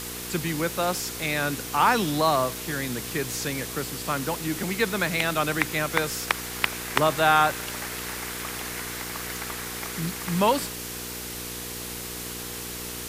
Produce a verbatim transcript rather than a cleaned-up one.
to be with us, and I love hearing the kids sing at Christmas time, don't you? Can we give them a hand on every campus? Love that. Most